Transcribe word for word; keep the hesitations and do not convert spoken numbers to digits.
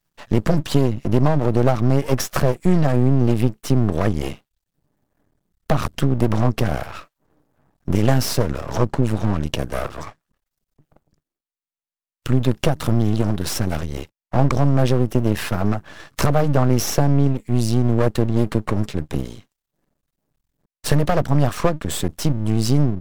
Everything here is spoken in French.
Les pompiers et des membres de l'armée extraient une à une les victimes broyées. Partout des brancards, des linceuls recouvrant les cadavres. Plus de quatre millions de salariés, en grande majorité des femmes, travaillent dans les cinq mille usines ou ateliers que compte le pays. Ce n'est pas la première fois que ce type d'usine